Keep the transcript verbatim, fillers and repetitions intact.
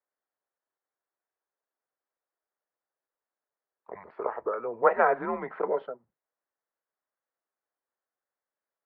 هم الصراحة بقى لهم واحنا عايزينهم يكسبوا عشان